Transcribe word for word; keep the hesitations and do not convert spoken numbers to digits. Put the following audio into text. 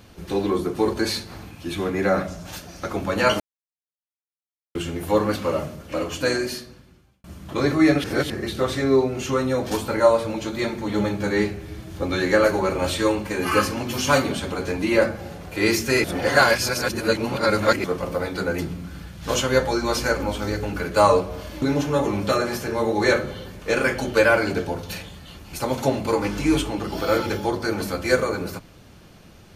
en todos los deportes. Quiso venir a acompañarnos los uniformes para, para ustedes. Lo dijo bien, esto ha sido un sueño postergado hace mucho tiempo. Yo me enteré cuando llegué a la gobernación que desde hace muchos años se pretendía que este departamento de Nariño no se había podido hacer, no se había concretado. Tuvimos una voluntad en este nuevo gobierno, es recuperar el deporte. Estamos comprometidos con recuperar el deporte de nuestra tierra, de nuestra